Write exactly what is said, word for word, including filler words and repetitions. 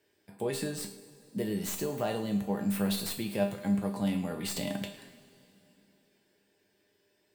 voices, that it is still vitally important for us to speak up and proclaim where we stand.